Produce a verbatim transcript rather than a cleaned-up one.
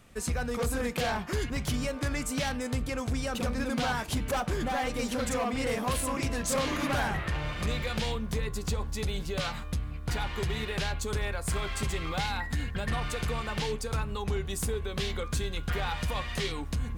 시간은 거스를까 내 귀엔 들리지 않는 인기를 위한 병든 음악 힙합 나에게 현재와 미래 헛소리들 전부 그만 네가 뭔데 지적질이야 자꾸 미래라 저래라 설치지마 난 어쨌거나 모자란 놈을 비스듬히 걸치니까 Fuck you